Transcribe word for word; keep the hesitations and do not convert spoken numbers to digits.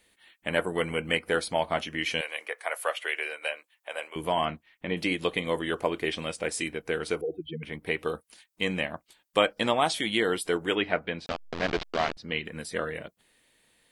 and everyone would make their small contribution and get kind of frustrated and then and then move on. And indeed, looking over your publication list, I see that there's a voltage imaging paper in there. But in the last few years, there really have been some tremendous strides made in this area.